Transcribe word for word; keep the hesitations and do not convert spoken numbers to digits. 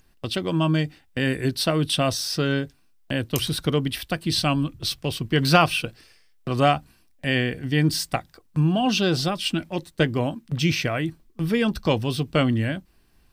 Dlaczego mamy cały czas to wszystko robić w taki sam sposób jak zawsze, prawda? Więc tak, może zacznę od tego dzisiaj, wyjątkowo zupełnie,